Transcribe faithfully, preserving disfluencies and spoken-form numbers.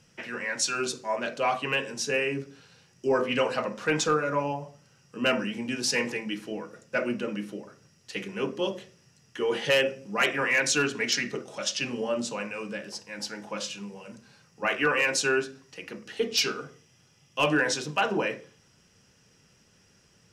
your answers on that document and save, or if you don't have a printer at all, remember, you can do the same thing before that we've done before. Take a notebook, go ahead, write your answers, make sure you put question one so I know that it's answering question one. Write your answers, take a picture of your answers. And by the way,